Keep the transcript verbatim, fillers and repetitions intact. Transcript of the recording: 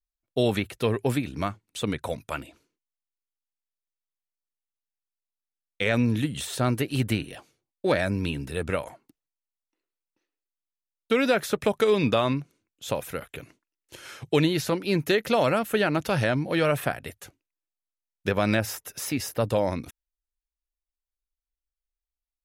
och Viktor och Vilma som är kompani. En lysande idé och en mindre bra. Då är det dags att plocka undan, sa fröken. Och ni som inte är klara får gärna ta hem och göra färdigt. Det var näst sista dagen